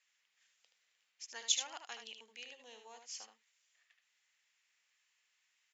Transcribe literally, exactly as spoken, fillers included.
сначала они убили моего отца